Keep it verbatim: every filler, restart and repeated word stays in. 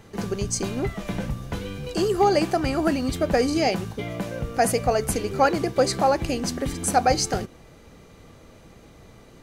Muito bonitinho. E enrolei também o rolinho de papel higiênico. Passei cola de silicone e depois cola quente para fixar bastante.